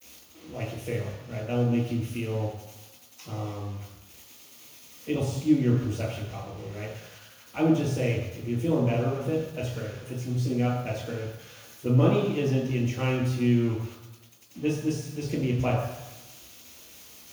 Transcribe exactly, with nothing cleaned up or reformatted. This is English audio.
like you're failing, right? That'll make you feel, um, it'll skew your perception probably, right? I would just say, if you're feeling better with it, that's great. If it's loosening up, that's great. The money isn't in trying to, this this this can be applied.